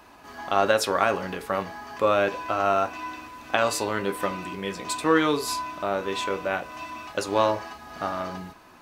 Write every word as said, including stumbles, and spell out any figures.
Uh, that's where I learned it from. But uh, I also learned it from the Amazing Tutorials. Uh, they showed that as well. Um,